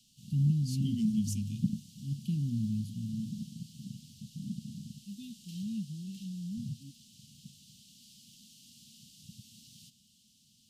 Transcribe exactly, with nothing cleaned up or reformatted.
Slogan of सफर। आप क्या बोलोगे इस बारे में? कमी हो